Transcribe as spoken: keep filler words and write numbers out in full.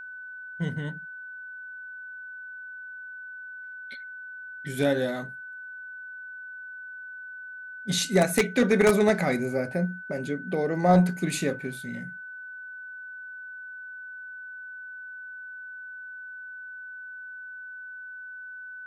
Hı hı. Güzel ya. İş, ya sektör de biraz ona kaydı zaten. Bence doğru mantıklı bir şey yapıyorsun yani.